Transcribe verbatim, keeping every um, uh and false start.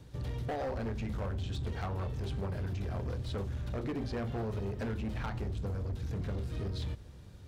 all energy cards just to power up this one energy outlet. So a good example of an energy package that I like to think of is